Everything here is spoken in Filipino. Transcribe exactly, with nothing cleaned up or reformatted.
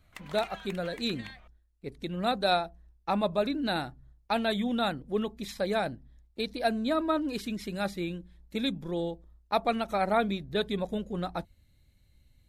da akinalaing, ket kinunada amabalin na anayunan wenno kisayan, iti anyaman ng ising-singasing ti libro apan nakaaramid dati makungkuna at